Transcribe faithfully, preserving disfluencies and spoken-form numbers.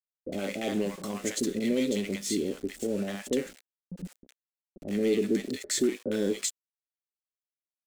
I add more context to the image, and you can see it before and after. I made a bit uh,